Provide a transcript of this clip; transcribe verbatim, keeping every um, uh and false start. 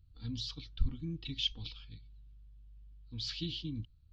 Амьсгал түргэн тэгш болохыг, өмсөхийхийн